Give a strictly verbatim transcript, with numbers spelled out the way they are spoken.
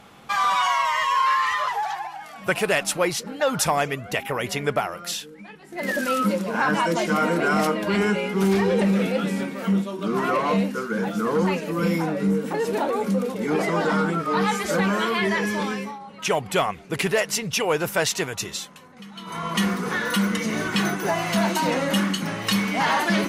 The cadets waste no time in decorating the barracks. It's going to look amazing. As they shouted out with Rudolph the red-nosed reindeer, you so darling good. Job done. The cadets enjoy the festivities.